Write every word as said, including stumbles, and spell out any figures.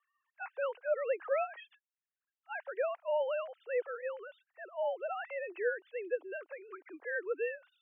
I felt utterly crushed. I forgot all else save her illness, and all that I had endured seemed as nothing when compared with this.